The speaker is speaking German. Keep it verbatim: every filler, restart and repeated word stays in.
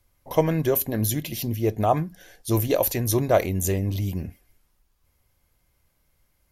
Vorkommen dürften im südlichen Vietnam sowie auf den Sunda-Inseln liegen.